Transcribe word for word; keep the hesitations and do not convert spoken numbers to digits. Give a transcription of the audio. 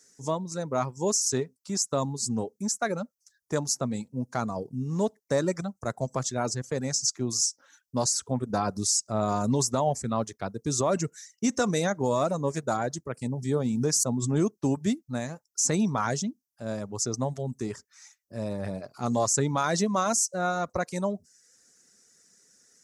Vamos lembrar você que estamos no Instagram. Temos também um canal no Telegram para compartilhar as referências que os nossos convidados uh, nos dão ao final de cada episódio. E também agora, novidade, para quem não viu ainda, estamos no YouTube, né, sem imagem. É, vocês não vão ter é, a nossa imagem, mas uh, para quem não...